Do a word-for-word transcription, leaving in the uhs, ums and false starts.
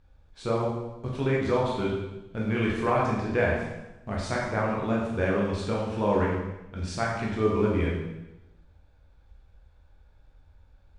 So, utterly exhausted, and nearly frightened to death, I sank down at length there on the stone flooring, and sank into oblivion.